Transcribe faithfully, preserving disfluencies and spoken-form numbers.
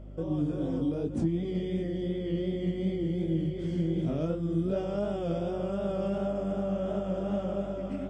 التي هلا